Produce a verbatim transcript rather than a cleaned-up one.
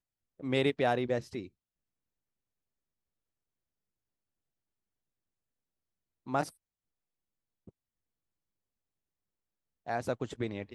मेरी प्यारी बेस्टी, मस्त। ऐसा कुछ भी नहीं है।